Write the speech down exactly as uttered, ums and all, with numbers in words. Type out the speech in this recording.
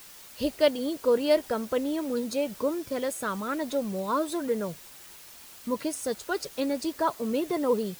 हिक ॾींहुं कोरियर कंपनीअ मुंहिंजे गुम थियल सामान जो मुआवज़ो ॾिनो। मूंखे सचुपचु इन जी का उमेद न हुई।